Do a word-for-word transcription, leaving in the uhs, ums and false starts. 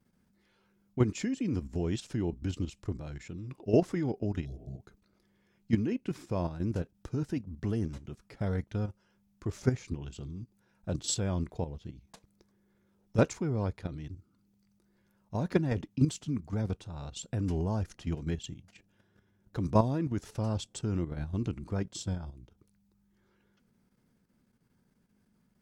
When choosing the voice for your business promotion or for your audiobook, you need to find that perfect blend of character, professionalism, and sound quality. That's where I come in. I can add instant gravitas and life to your message, combined with fast turnaround and great sound.